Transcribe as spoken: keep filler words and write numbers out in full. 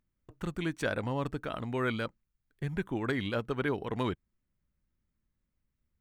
പത്രത്തിലെ ചരമവാർത്ത കാണുമ്പോഴെല്ലാം എന്റെ കൂടെ ഇല്ലാത്തവരെ ഓർമ്മ വരും.